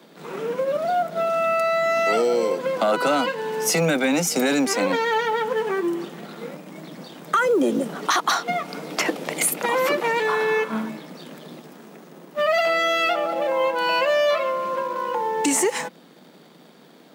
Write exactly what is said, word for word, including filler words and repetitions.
Hakan, silme beni, silerim seni. Anneni. Aa, tövbe estağfurullah. Bizi?